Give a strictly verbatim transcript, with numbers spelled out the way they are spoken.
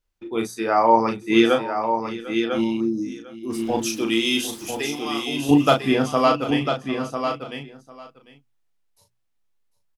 Conhecer a orla inteira, a orla inteira e os pontos turísticos. Tem uma, o mundo da criança lá também, da criança lá também.